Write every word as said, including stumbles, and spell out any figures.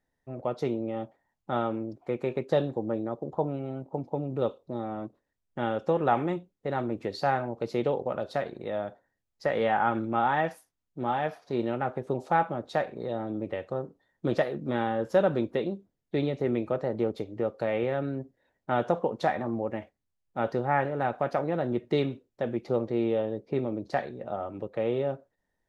Ừm, quá trình, ờ, ờm, cái cái cái chân của mình nó cũng không không không được, ờ, ờ, tốt lắm ấy. Thế là mình chuyển sang một cái chế độ, gọi là, chạy, ờ, chạy, à, em a ép. em a ép thì nó là cái phương pháp mà chạy, ờ, mình để có mình chạy mà rất là bình tĩnh. Tuy nhiên thì mình có thể điều chỉnh được cái, ưm, à, tốc độ chạy là một này. Và thứ hai nữa là quan trọng nhất là nhịp tim. Tại vì thường thì, ờ, khi mà mình chạy ở một cái,